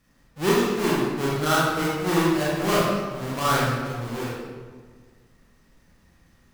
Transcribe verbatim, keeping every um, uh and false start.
Good food does not take root at once in the mind of the wicked.